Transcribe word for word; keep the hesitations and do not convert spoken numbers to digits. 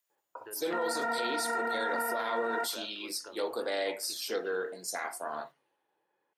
Thin rolls of paste prepared of flour, cheese, yolk of eggs, sugar, and saffron.